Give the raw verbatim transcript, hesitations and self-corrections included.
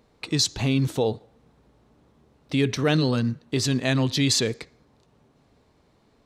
is painful. The adrenaline is an analgesic.